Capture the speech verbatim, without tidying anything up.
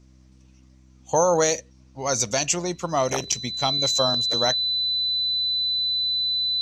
Horowitz was eventually promoted to become the firm's director.